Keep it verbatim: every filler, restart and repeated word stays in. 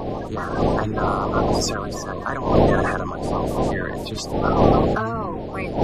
Yeah, and uh, not necessarily, I don't want to get ahead of myself here. It's just... Oh, wait.